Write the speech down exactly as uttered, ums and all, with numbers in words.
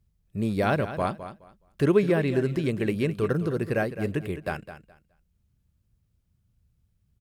நீ யார் அப்பா, திருவையாறிலிருந்து எங்களை ஏன் தொடர்ந்து வருகிறாய் என்று கேட்டான்.